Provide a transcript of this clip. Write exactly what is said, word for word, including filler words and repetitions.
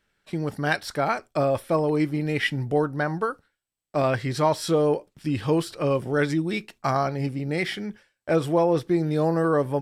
Talking with Matt Scott, a fellow A V Nation board member. Uh, he's also the host of Resi Week on A V Nation, as well as being the owner of a